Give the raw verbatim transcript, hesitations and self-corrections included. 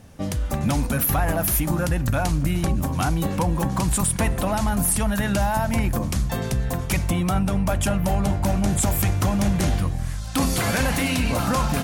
Non per fare la figura del bambino, ma mi pongo con sospetto la mansione dell'amico che ti manda un bacio al volo con un soffio e con un dito. Tutto relativo, proprio